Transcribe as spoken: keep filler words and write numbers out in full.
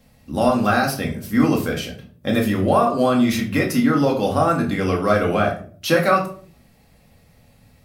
long-lasting, fuel efficient. And if you want one, you should get to your local Honda dealer right away. Check out